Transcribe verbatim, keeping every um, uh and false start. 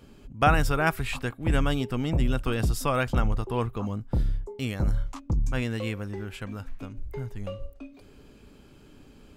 Bárányszor ráfrissítek, újra megnyitom, mindig letolja ezt a szar reklámot a torkomon. Igen. Megint egy évvel idősebb lettem. Hát igen.